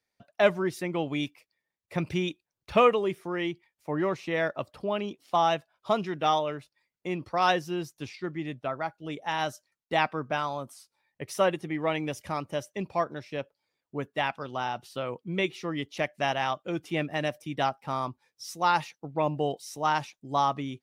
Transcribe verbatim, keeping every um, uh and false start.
every single week. Compete totally free for your share of two thousand five hundred dollars in prizes distributed directly as Dapper Balance. Excited to be running this contest in partnership with Dapper Labs. So make sure you check that out. O T M N F T dot com slash rumble slash lobby